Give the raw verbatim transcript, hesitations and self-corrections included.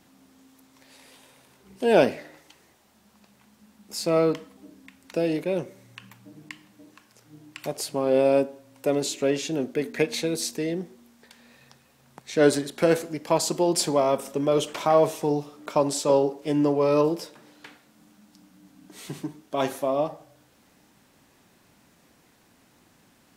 Anyway, so there you go. That's my uh, demonstration of big picture Steam. Shows it's perfectly possible to have the most powerful console in the world by far.